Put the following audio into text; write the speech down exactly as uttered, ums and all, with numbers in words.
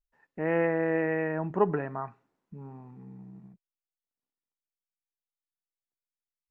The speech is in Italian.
È un problema. Mm,